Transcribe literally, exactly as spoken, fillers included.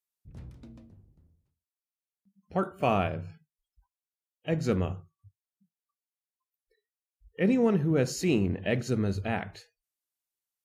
Part five. Eczema. Anyone who has seen eczema's act